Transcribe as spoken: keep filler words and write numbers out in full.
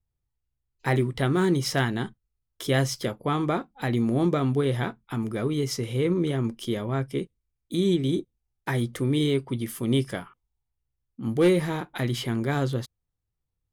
aliutamani sana kiasi cha kwamba alimuomba mbweha amgawie sehemu ya mkia wake ili aitumie kujifunika. Mbweha alishangazwa